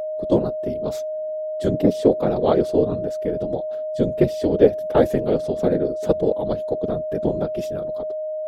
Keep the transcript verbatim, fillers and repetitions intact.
ことになっています。準決勝からは予想なんですけれども、準決勝で対戦が予想される佐藤天彦九段ってどんな棋士なのかと